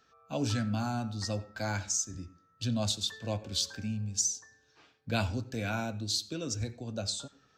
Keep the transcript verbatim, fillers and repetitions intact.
algemados ao cárcere de nossos próprios crimes, garroteados pelas recordações